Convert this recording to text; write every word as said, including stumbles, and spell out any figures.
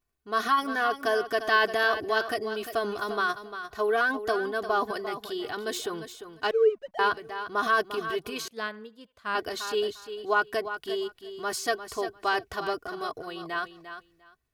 ꯃꯍꯥꯛꯅ ꯀꯜꯀꯇꯥꯗ ꯋꯥꯀꯠ ꯃꯤꯐꯝ ꯑꯃ ꯊꯧꯔꯥꯡ ꯇꯧꯅꯕ ꯍꯣꯠꯅꯈꯤ ꯑꯃꯁꯨꯡ ꯑꯔꯣꯏꯕꯗ ꯃꯍꯥꯛꯀꯤ ꯕ꯭ꯔꯤꯇꯤꯁ ꯂꯥꯟꯃꯤꯒꯤ ꯊꯥꯛ ꯑꯁꯤ ꯋꯥꯀꯠꯀꯤ ꯃꯁꯛ ꯊꯣꯛꯄ ꯊꯕꯛ ꯑꯃ ꯑꯣꯏꯅ